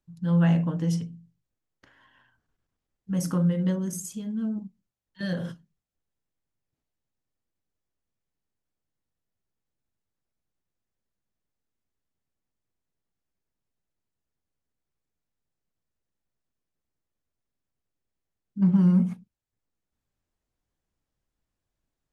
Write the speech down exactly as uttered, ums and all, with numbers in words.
Não vai acontecer. Mas comer melancia não. Ah, uhum.